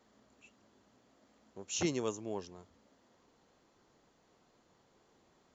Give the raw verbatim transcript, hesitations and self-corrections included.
вообще невозможно